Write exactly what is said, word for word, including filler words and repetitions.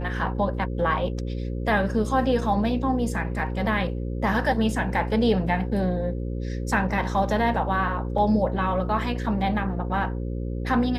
นะคะพวกแอปไลท์แต่คือข้อดีเขาไม่ต้องมีสารกัดก็ได้แต่ถ้าเกิดมีสารกัดก็ดีเหมือนกันคือสารกัดเขาจะได้แบบว่าโปรโมทเราแล้วก็ให้คำแนะนำแบบว่าทำยังไง